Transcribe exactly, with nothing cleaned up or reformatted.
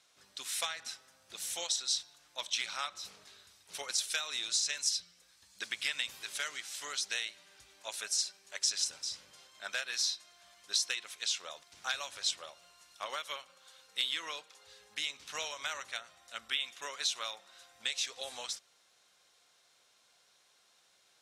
to fight the forces of jihad for its values since the beginning, the very first day of its existence. And that is the state of Israel. I love Israel. However, in Europe, being pro-America and being pro-Israel makes you almost